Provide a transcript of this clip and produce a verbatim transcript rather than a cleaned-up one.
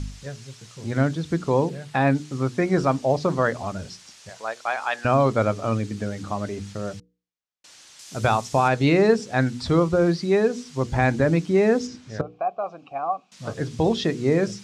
Yeah, just be cool. You know, just be cool. Yeah. And the thing is, I'm also very honest. Yeah. Like, I, I know that I've only been doing comedy for about five years, and two of those years were pandemic years. Yeah. So that doesn't count. Okay. It's bullshit years.